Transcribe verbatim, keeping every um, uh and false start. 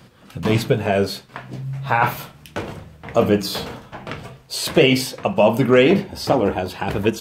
The basement has half of its space above the grade. The cellar has half of its